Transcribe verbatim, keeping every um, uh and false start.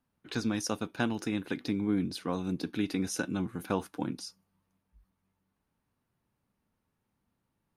Characters may suffer penalty-inflicting wounds rather than depleting a set number of health points.